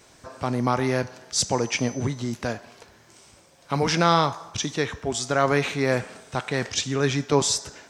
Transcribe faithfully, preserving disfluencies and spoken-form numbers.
Panny Marie společně uvidíte. A možná při těch pozdravech je také příležitost